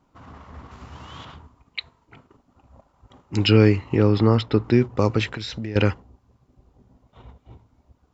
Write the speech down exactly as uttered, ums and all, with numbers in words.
джой я узнал что ты папочка сбера